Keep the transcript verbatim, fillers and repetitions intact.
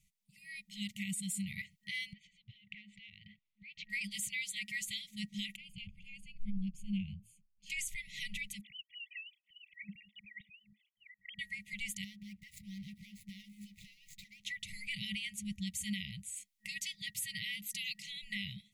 You're a podcast listener, and this is a podcast ad. Reach great listeners like yourself with podcast advertising from Libsyn Ads. Choose from hundreds of a reproduced ad like this one across thousands of posts to reach your target audience with Libsyn Ads. Go to libsyn ads dot com now.